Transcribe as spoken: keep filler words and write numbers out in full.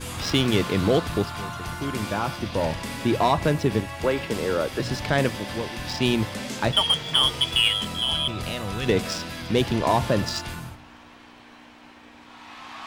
seeing it in multiple sports, including basketball, the offensive inflation era. This is kind of what we've seen. I think analytics making offense